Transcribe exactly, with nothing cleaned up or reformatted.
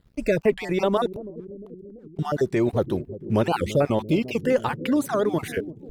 કેફેટેરિયામાં તેવું હતું. મને આશા નહોતી કે તે આટલું સારું હશે.